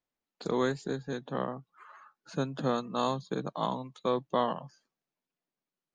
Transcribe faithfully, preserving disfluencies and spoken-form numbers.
The visitor center now sits on the bars.